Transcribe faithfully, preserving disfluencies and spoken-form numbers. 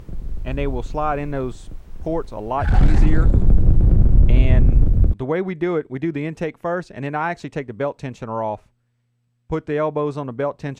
and they will slide in those ports a lot easier. And the way we do it, we do the intake first, and then I actually take the belt tensioner off, put the elbows on the belt tensioner